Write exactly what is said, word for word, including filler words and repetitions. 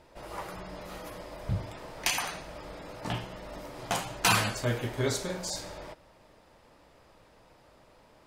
Take your perspex.